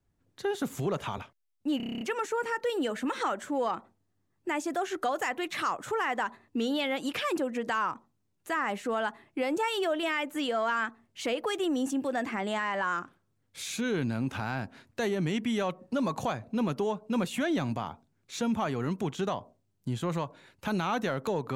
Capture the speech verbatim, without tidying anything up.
真是服了他了。你这么说他对你有什么好处？那些都是狗仔队炒出来的，明眼人一看就知道。再说了，人家也有恋爱自由啊，谁规定明星不能谈恋爱了？是能谈，但也没必要那么快、那么多、那么宣扬吧，生怕有人不知道。你说说，他哪点够格